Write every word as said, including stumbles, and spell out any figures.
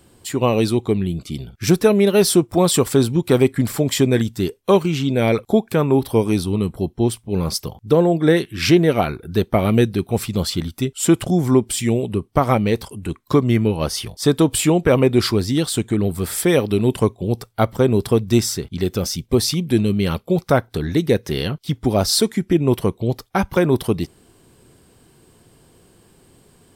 sur un réseau comme LinkedIn. Je terminerai ce point sur Facebook avec une fonctionnalité originale qu'aucun autre réseau ne propose pour l'instant. Dans l'onglet Général des paramètres de confidentialité se trouve l'option de paramètres de commémoration. Cette option permet de choisir ce que l'on veut faire de notre compte après notre décès. Il est ainsi possible de nommer un contact légataire qui pourra s'occuper de notre compte après notre décès.